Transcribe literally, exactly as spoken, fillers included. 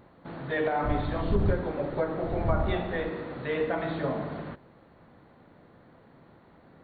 de la misión Sucre como cuerpo combatiente de esta misión.